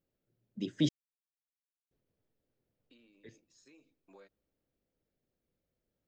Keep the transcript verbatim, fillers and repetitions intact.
difícil. Y sí, bueno.